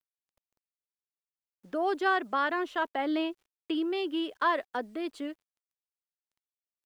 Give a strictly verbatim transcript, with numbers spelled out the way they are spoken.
दो ज्हार बारां शा पैह्‌लें, टीमें गी हर अद्धे च